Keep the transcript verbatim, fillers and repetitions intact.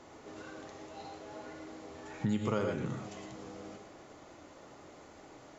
неправильно